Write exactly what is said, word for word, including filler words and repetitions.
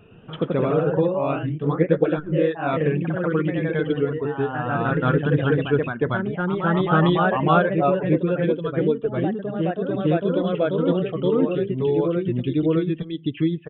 করতে পারো। দেখো তোমাকে তো বললাম যে ট্রেনিং ক্যাম্পটা পলিটিক্যালটা জয়েন করতে, তার জন্য এখানে কিছু শিখতে পারি। আমি আমি আমি আমার অভিজ্ঞতা থেকে তোমাকে বলতে পারি, যেহেতু তোমার বাচ্চা যখন ছোট রয়েছে, তো তুমি যদি বলো যে তুমি কিছুই